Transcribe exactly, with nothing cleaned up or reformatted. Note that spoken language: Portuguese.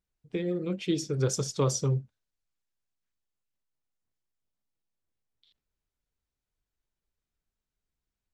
ter notícias dessa situação.